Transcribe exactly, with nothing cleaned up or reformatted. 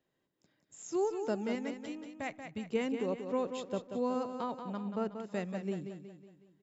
Soon the mannequin pack began to approach the poor outnumbered family.